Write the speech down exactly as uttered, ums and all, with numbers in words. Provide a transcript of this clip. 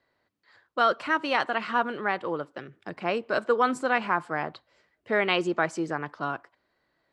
Well, caveat that I haven't read all of them, okay? But of the ones that I have read, Piranesi by Susanna Clarke.